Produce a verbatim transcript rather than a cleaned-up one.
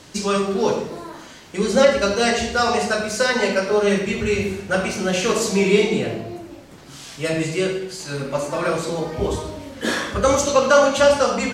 свою плоть. И вы знаете, когда я читал местописания, которые в Библии написаны насчет смирения, я везде подставлял слово пост. Потому что когда мы часто в Библии